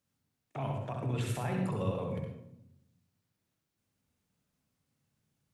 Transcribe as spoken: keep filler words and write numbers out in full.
Oh, but with Fight Club.